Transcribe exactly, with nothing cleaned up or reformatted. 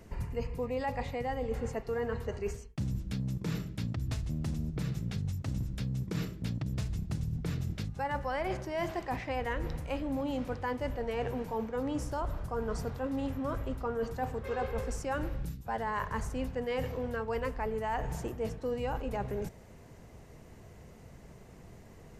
Descubrí la carrera de licenciatura en obstetricia. Para poder estudiar esta carrera es muy importante tener un compromiso con nosotros mismos y con nuestra futura profesión para así tener una buena calidad de estudio y de aprendizaje.